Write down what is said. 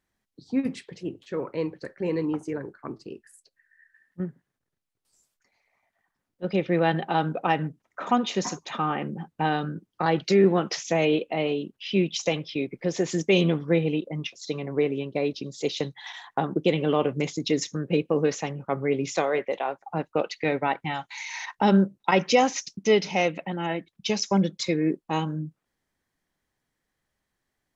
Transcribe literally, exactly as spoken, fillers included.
huge potential, and particularly in a New Zealand context. Mm. Okay, everyone, um, I'm conscious of time. Um, I do want to say a huge thank you, because this has been a really interesting and a really engaging session. Um, we're getting a lot of messages from people who are saying, look, I'm really sorry that I've, I've got to go right now. Um, I just did have, and I just wanted to um,